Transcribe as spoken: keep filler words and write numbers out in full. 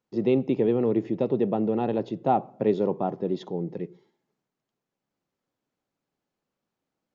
residenti che avevano rifiutato di abbandonare la città presero parte agli scontri.